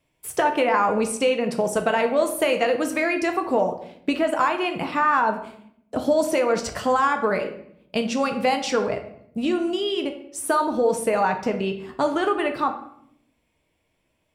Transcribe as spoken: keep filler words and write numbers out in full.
stuck it out. We stayed in Tulsa, but I will say that it was very difficult because I didn't have wholesalers to collaborate and joint venture with. You need some wholesale activity, a little bit of comp